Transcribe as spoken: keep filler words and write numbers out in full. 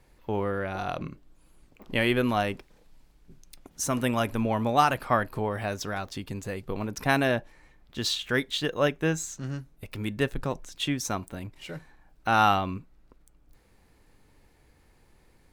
or um, you know, even like something like the more melodic hardcore has routes you can take. But when it's kind of just straight shit like this, mm-hmm. it can be difficult to choose something. Sure. Um,